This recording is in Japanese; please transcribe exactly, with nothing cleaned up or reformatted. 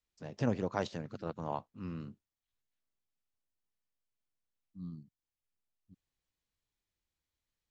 ね、手のひらを返したように叩くのは。うん。うん。